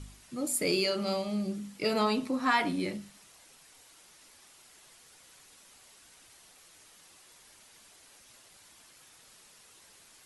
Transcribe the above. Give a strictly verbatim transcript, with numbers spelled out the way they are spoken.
Não sei, eu não, eu não empurraria.